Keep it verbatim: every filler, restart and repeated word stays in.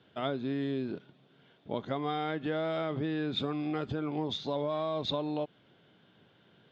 عزيز، وكما جاء في سنة المصطفى صلى الله عليه وسلم